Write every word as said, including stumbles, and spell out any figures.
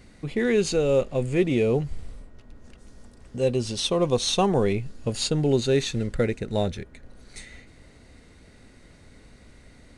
Here is a, a video that is a sort of a summary of symbolization and predicate logic.